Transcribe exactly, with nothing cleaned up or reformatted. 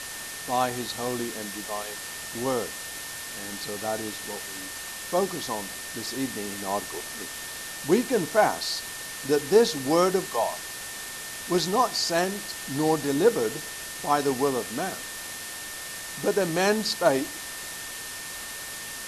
by His holy and divine Word. And so that is what we focus on this evening in Article three. We confess that this Word of God was not sent nor delivered by the will of man, but that men spake